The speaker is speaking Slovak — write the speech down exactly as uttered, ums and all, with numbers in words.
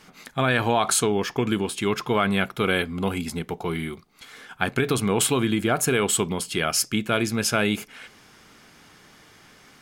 ale aj hoaxov o škodlivosti očkovania, ktoré mnohých znepokojujú. Aj preto sme oslovili viaceré osobnosti a spýtali sme sa ich,